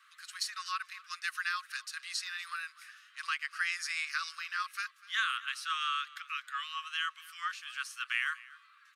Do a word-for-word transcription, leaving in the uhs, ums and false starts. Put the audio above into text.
Because we've seen a lot of people in different outfits. Have you seen anyone in, in like a crazy Halloween outfit? Yeah, I saw a girl over there before. She was dressed as a bear.